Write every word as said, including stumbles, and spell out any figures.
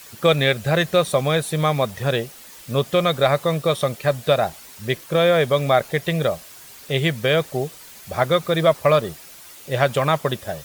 ଏକ ନିର୍ଦ୍ଧାରିତ ସମୟ ସୀମା ମଧ୍ୟରେ ନୂତନ ଗ୍ରାହକଙ୍କ ସଂଖ୍ୟା ଦ୍ୱାରା ବିକ୍ରୟ ଏବଂ ମାର୍କେଟିଂର ଏହି ବ୍ୟୟକୁ ଭାଗ କରିବା ଫଳରେ ଏହା ଜଣାପଡ଼ିଥାଏ ।